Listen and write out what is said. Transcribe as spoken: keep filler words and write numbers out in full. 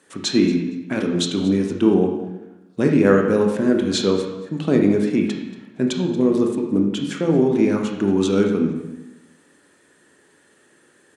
For tea, Adam was still near the door. Lady Arabella found herself complaining of heat and told one of the footmen to throw all the outer doors open.